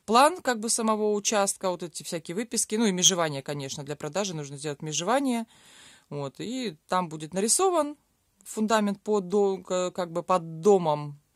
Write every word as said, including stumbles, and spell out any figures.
план как бы самого участка, вот эти всякие выписки, ну и межевание, конечно, для продажи нужно сделать межевание. Вот, и там будет нарисован фундамент под, как бы под домом,